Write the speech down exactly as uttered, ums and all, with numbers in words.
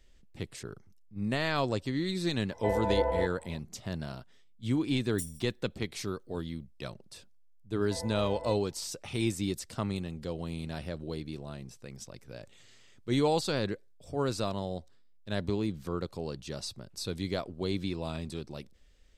picture. Now, like if you're using an over-the-air antenna, you either get the picture or you don't. There is no, oh, it's hazy, it's coming and going, I have wavy lines, things like that. But you also had horizontal and I believe vertical adjustment. So if you got wavy lines, it would like